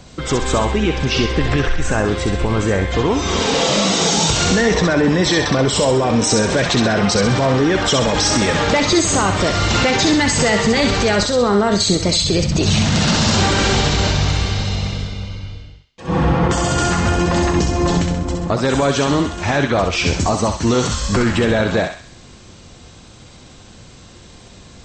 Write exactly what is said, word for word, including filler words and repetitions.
otuz altı yetmiş yeddi qırx iki sayılı telefona zəng vurun. Nə etməli, necə etməli suallarınızı vəkillərimizə ünvanlayıb cavab istəyir. Vəkil saatı, vəkil məsləhətinə ehtiyacı olanlar üçün təşkil etdik. Azərbaycanın hər qarışı, azadlıq bölgələrdə.